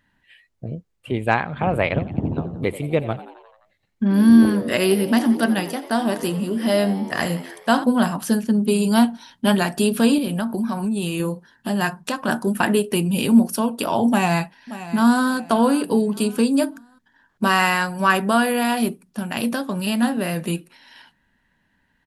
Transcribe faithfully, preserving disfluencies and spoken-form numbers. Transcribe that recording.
Đấy thì giá cũng khá là rẻ đó, nó để sinh viên mà. Ừm, vậy thì mấy thông tin này chắc tớ phải tìm hiểu thêm, tại tớ cũng là học sinh sinh viên á, nên là chi phí thì nó cũng không nhiều, nên là chắc là cũng phải đi tìm hiểu một số chỗ mà nó tối ưu chi phí nhất. Mà ngoài bơi ra thì hồi nãy tớ còn nghe nói về việc